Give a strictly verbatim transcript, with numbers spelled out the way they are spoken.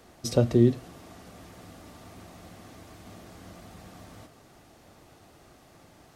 tattooed